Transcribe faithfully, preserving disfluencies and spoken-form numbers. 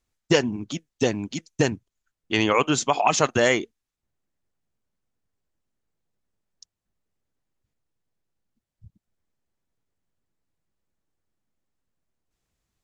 جدا جدا جدا. يعني يقعدوا يسبحوا عشر دقائق.